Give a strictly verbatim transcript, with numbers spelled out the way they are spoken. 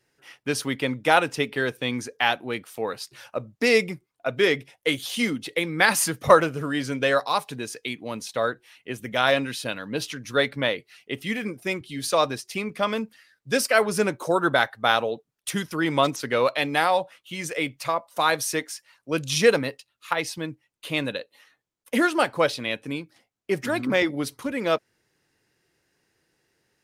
this weekend. Got to take care of things at Wake Forest. A big, a big, a huge, a massive part of the reason they are off to this eight one start is the guy under center, Mister Drake Maye. If you didn't think you saw this team coming, this guy was in a quarterback battle two, three months ago, and now he's a top five, six legitimate Heisman candidate. Here's my question, Anthony. If Drake mm-hmm. Maye was putting up